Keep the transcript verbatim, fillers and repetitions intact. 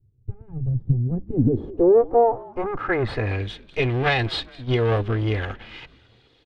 As to what the historical increase is in rents year over year.